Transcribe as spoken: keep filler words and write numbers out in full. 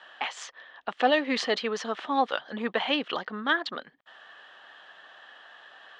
Yes, a fellow who said he was her father and who behaved like a madman.